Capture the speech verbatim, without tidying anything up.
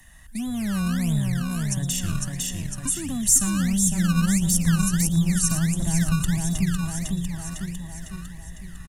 Touch you, touch you. Isn't there someone, someone, someone, someone, someone, someone, someone, someone, someone, someone,